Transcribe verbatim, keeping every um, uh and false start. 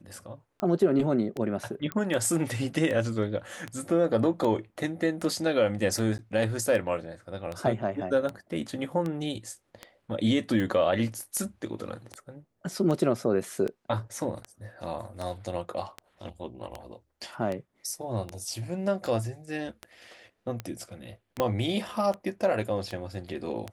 ですか？あ、もちろん日本におります。日本には住んでいて、あ、ちょっとなんか、ずっとなんかどっかを転々としながらみたいな、そういうライフスタイルもあるじゃないですか。だからそういうことはいはいはい。じゃなくて、一応日本に、まあ、家というかありつつってことなんですかね。あそう、もちろんそうです。あ、そうなんですね。ああ、なんとなく、あ、なるほど、なるほど。はい。そうなんだ。自分なんかは全然、なんていうんですかね。まあ、ミーハーって言ったらあれかもしれませんけど、